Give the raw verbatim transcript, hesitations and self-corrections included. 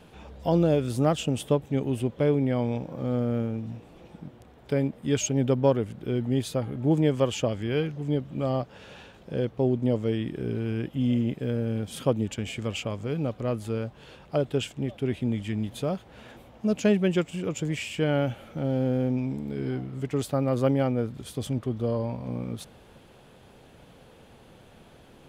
One w znacznym stopniu uzupełnią te jeszcze niedobory w miejscach, głównie w Warszawie, głównie na południowej i wschodniej części Warszawy, na Pradze, ale też w niektórych innych dzielnicach. No, część będzie oczywiście wykorzystana na zamianę w stosunku do